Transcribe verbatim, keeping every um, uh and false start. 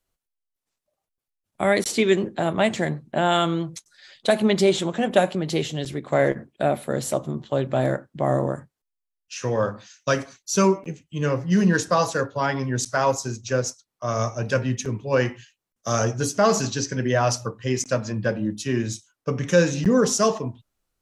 All right, Stephen, uh, my turn. Um, documentation. What kind of documentation is required uh, for a self-employed buyer borrower? Sure. Like, so if, you know, if you and your spouse are applying and your spouse is just uh, a W two employee, uh, the spouse is just going to be asked for pay stubs and W twos. But because you're self-employed,